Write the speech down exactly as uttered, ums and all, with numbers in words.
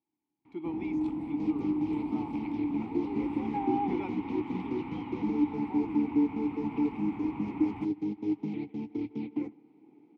to the least deserved. Um,